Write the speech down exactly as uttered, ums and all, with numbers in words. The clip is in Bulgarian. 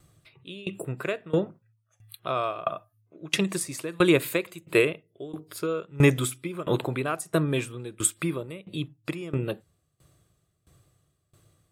И конкретно а, учените са изследвали ефектите от недоспиване, от комбинацията между недоспиване и прием на